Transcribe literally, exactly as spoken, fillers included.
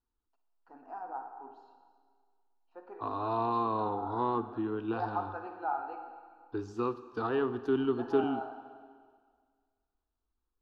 كان قاعد على الكرسي. فاكر المشهد اه، بتاع وهو بيقول وهي حاطه لها. رجل على رجل؟ بالظبط، ايوه، بتقول له بتقول بتقول لها